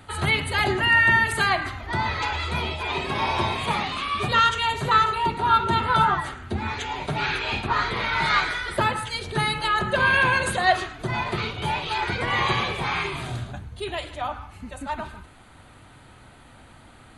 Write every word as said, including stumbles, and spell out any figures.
Das war doch